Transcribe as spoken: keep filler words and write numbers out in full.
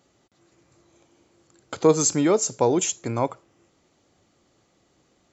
кто засмеется получит пинок